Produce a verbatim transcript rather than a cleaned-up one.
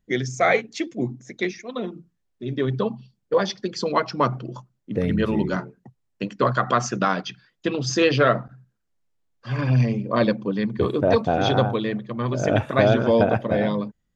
Ele sai, tipo, se questionando, entendeu? Então, eu acho que tem que ser um ótimo ator, em primeiro Entendi. lugar. Tem que ter uma capacidade que não seja... Ai, olha a polêmica. Eu, eu tento fugir da polêmica, mas você me traz de volta para ela.